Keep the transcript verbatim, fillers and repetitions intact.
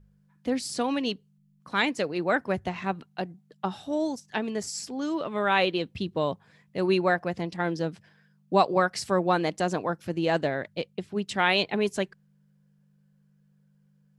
there's so many clients that we work with that have a, a whole, I mean, the slew of variety of people that we work with in terms of what works for one that doesn't work for the other. If we try it, I mean, it's like